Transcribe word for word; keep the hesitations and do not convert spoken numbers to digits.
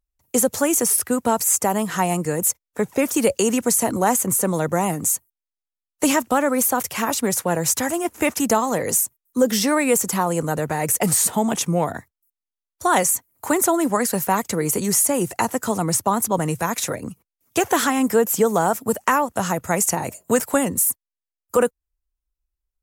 is a place to scoop up stunning high-end goods for fifty to eighty percent less than similar brands. They have buttery soft cashmere sweaters starting at fifty dollars, luxurious Italian leather bags, and so much more. Plus, Quince only works with factories that use safe, ethical, and responsible manufacturing. Get the high-end goods you'll love without the high price tag with Quince. Go to